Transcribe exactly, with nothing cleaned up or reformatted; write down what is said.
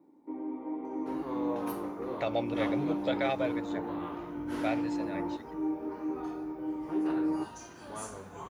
Tamamdır aga, mutlaka haber vereceğim. Ben de seni aynı şekilde.